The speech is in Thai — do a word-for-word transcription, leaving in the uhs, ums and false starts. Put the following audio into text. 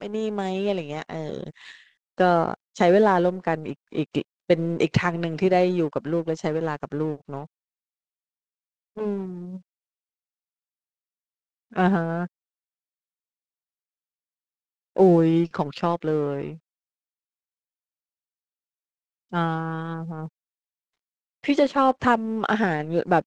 ไปนี่ไหมอะไรเงี้ยเออก็ใช้เวลาร่วมกันอีกอีกเป็นอีกทางหนึ่งที่ได้อยู่กับลูกและใช้เวลากับลูกเนาะอืมอ่าฮะโอ้ยของชอบเลยอ่าฮะพี่จะชอบทำอาหารแบบ